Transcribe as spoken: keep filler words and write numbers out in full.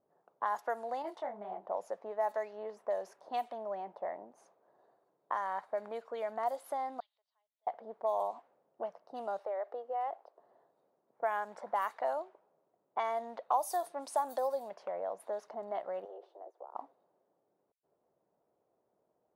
Uh, from lantern mantles, if you've ever used those camping lanterns. Uh, from nuclear medicine, like the type that people with chemotherapy get. From tobacco. And also from some building materials. Those can emit radiation as well.